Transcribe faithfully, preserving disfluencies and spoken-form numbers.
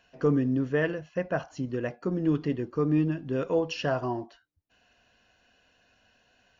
La commune nouvelle fait partie de la communauté de communes de Haute-Charente.